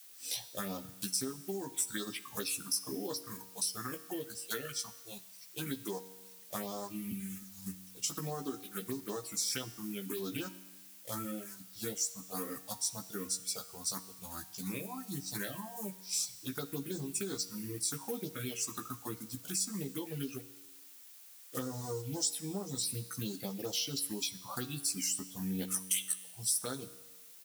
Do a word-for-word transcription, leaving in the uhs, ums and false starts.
Петербург, стрелочка Васильевского острова, после работы, херачил к ней, и видок. Что-то молодой тогда был, двадцать с чем-то мне было лет. Я что-то обсмотрелся всякого западного кино и сериала, и такой, блин, интересно, они все ходят, а я что-то какой-то депрессивный, дома лежу. Может, можно с ней к ней там раз шесть-восемь походить, и что-то у меня станет.